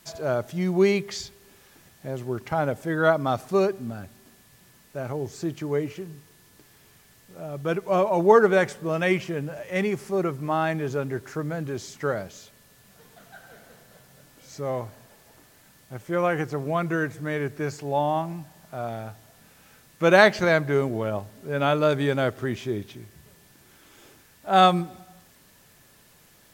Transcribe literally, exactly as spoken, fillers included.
A few weeks as we're trying to figure out my foot and my that whole situation. Uh, but a, a word of explanation, any foot of mine is under tremendous stress. So I feel like it's a wonder it's made it this long. Uh, but actually I'm doing well. And I love you and I appreciate you. Um,